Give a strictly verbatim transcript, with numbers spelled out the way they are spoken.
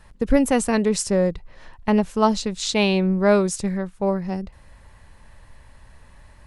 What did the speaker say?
The princess understood, and a flush of shame rose to her forehead.